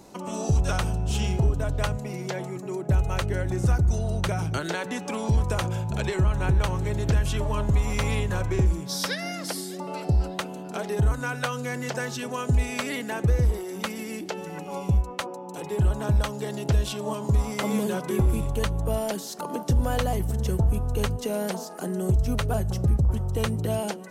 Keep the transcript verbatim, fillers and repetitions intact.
Puta, she older than me, and you know that my girl is a cougar. And I the truth, I they run along anytime she want me in a bed. I they run along anytime she want me in a bed. I they run along anytime she want me I'm in a bed. I'm a wicked boss, come into my life with your wicked jazz. I know you bad, you be pretender.